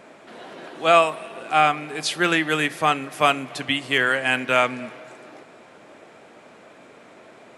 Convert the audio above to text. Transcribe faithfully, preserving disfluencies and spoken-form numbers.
Well, um, it's really, really fun, fun to be here, and um,